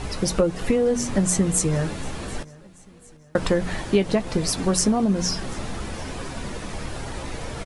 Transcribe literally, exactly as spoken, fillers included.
was both fearless and sincere. The adjectives were synonymous.